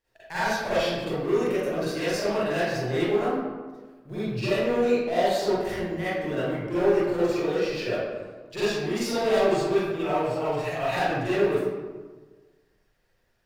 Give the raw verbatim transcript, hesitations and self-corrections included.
ask questions to really get to understand someone and not just label them, we genuinely also connect with them. We build a close relationship. Just recently, I was with, you know, I was, I was having dinner with